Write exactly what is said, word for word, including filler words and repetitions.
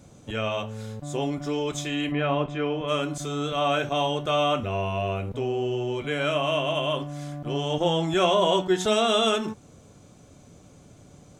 呀，颂主奇妙救恩，慈爱浩大难度量，荣耀归神。